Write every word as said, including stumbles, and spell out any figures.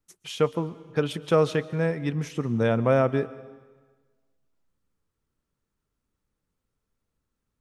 Shuffle karışık çal şekline girmiş durumda. Yani bayağı bir